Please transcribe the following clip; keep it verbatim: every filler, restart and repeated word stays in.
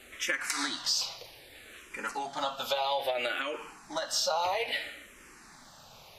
check for leaks. Gonna open up the valve on the outlet side.